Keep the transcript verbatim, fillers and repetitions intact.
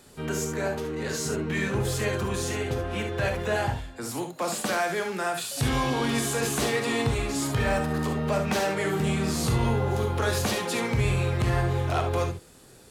Тоска, я соберу всех друзей, и тогда звук поставим на всю, и соседи не спят, кто под нами внизу. Вы простите меня, а потом